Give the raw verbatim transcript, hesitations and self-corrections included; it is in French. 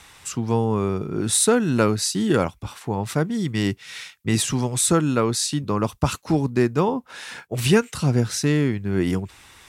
souvent, heu, seuls là aussi, alors parfois en famille, mais mais souvent seuls là aussi dans leur parcours d'aidant. On vient de traverser une et on